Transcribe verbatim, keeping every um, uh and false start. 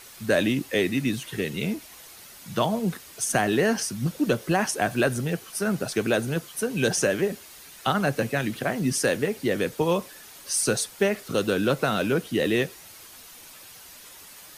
d'aller aider les Ukrainiens. Donc, ça laisse beaucoup de place à Vladimir Poutine, parce que Vladimir Poutine le savait. En attaquant l'Ukraine, il savait qu'il n'y avait pas ce spectre de l'OTAN-là qui allait